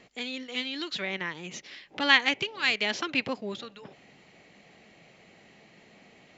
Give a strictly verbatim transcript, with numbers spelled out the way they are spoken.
and it and it looks very nice but like I think right there are some people who also do